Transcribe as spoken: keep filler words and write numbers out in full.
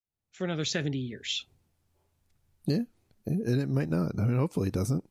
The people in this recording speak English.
for another seventy years. Yeah, and it might not. I mean, hopefully it doesn't.